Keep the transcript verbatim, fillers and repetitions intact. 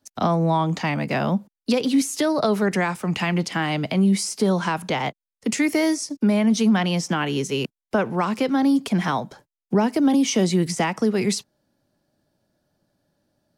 a long time ago. Yet you still overdraft from time to time and you still have debt. The truth is, managing money is not easy, but Rocket Money can help. Rocket Money shows you exactly what you're